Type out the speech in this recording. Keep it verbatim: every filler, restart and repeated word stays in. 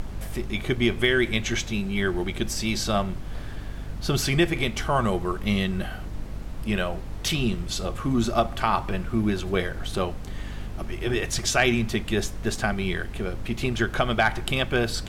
it could be a very interesting year where we could see some some significant turnover in, you know, teams of who's up top and who is where. So it's exciting to get this time of year. Teams are coming back to campus.